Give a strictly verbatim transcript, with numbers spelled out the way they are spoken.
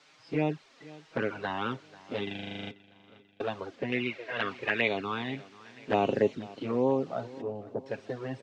Siap. Perdona, eh, la materia, la materia le ganó a él, la repitió a su tercer semestre.